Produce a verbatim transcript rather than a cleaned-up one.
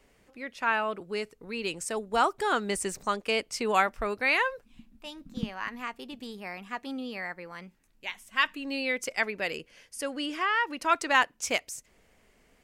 your child with reading. So welcome, Missus Plunkett, to our program. Thank you. I'm happy to be here, and Happy New Year, everyone. Yes, Happy New Year to everybody. So we have, we talked about tips.